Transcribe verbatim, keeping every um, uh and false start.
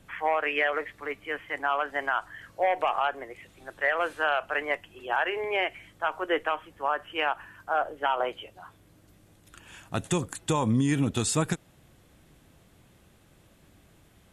KFOR i Eulex policija se nalaze na oba administrativna prelaza, Brnjak i Jarinje, tako da je ta situacija a, zaleđena. A to, to mirno, to svakako